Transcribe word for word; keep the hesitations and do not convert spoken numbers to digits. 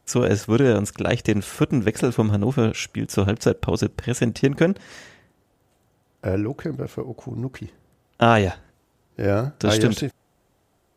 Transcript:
so, als würde er uns gleich den vierten Wechsel vom Hannover-Spiel zur Halbzeitpause präsentieren können. Äh, Lohkemper für Okunuki. Ah ja, ja. Das ah, stimmt. Ja,